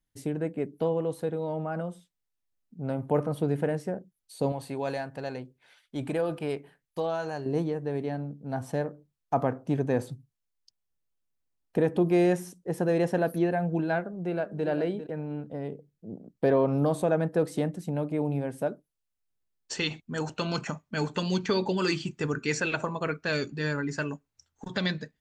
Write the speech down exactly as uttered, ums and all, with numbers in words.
decir de que todos los seres humanos, no importan sus diferencias, somos iguales ante la ley. Y creo que todas las leyes deberían nacer a partir de eso. ¿Crees tú que es, esa debería ser la piedra angular de la, de la ley, en, eh, pero no solamente de Occidente, sino que universal? Sí, me gustó mucho. Me gustó mucho cómo lo dijiste, porque esa es la forma correcta de, de verbalizarlo. Justamente.